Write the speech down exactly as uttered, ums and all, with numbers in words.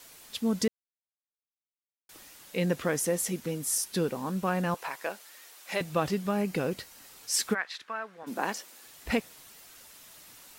much more difficult. In the process, he'd been stood on by an alpaca, head-butted by a goat, scratched by a wombat, pecked